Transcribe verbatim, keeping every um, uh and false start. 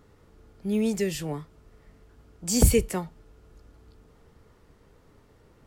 Nuit de juin, dix-sept ans.